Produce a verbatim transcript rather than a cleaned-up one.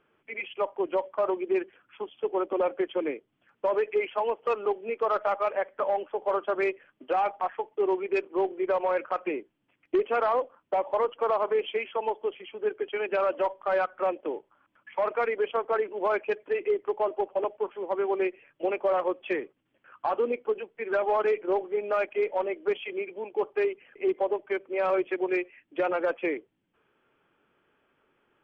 তিরিশ লক্ষ যক্ষ্মা রোগীদের সুস্থ করে তোলার পেছনে। তবে এই সংস্থার লগ্নি করা টাকার একটা অংশ খরচ হবে ড্রাগ আসক্ত রোগীদের রোগ নিরাময়ের খাতে। এছাড়াও তা খরচ করা হবে সেই সমস্ত শিশুদের পেছনে যারা যক্ষ্মায় আক্রান্ত। সরকারি বেসরকারি উভয় ক্ষেত্রে এই প্রকল্প ফলপ্রসূ হবে বলে মনে করা হচ্ছে। আধুনিক প্রযুক্তির ব্যবহারে রোগ নির্ণয়কে অনেক বেশি নির্ভুল করতেই এই পদক্ষেপ নেওয়া হয়েছে বলে জানা গেছে।